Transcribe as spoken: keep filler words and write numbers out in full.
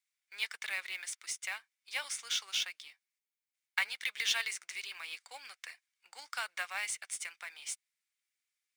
Некоторое время спустя я услышала шаги. Они приближались к двери моей комнаты, гулко отдаваясь от стен поместья.